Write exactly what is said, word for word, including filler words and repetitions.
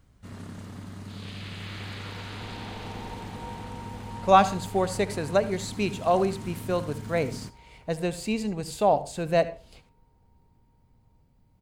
Colossians four six says, let your speech always be filled with grace, as though seasoned with salt, so that